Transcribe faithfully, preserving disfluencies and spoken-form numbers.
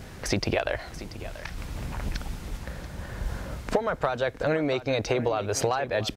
Seat together. Seat together. For my project, I'm going to be making a table out of this live edge